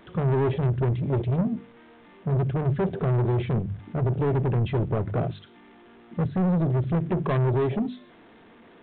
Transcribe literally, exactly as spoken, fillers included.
Conversation in twenty eighteen and the twenty-fifth conversation of the Play to Potential podcast, a series of reflective conversations